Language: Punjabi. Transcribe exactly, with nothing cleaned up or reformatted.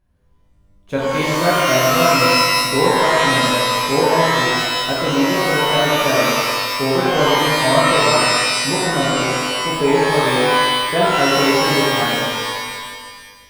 ਛੱਤੀਸਗੜ੍ਹ ਐਤਵਾਰ ਨੂੰ ਦੋ ਸੱਤ ਨੰਬਰ ਦੋ ਐਸ ਅਤੇ ਮੀਡੀਆ ਸੁਰੱਖਿਆ ਅਧਿਕਾਰੀ ਕੋਵਿਡ ਪੌਜ਼ਿਟਿਵ ਆਉਣ ਤੋਂ ਬਾਅਦ ਮੁੱਖ ਮੰਤਰੀ ਭੁਪੇਸ਼ ਬਘੇਲ ਸੈਲਫ ਆਈਸੋਲੇਸ਼ਨ ਵਿੱਚ ਆਏ।